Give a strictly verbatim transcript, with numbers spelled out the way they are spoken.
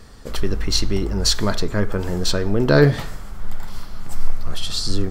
to be the P C B and the schematic open in the same window. Let's just zoom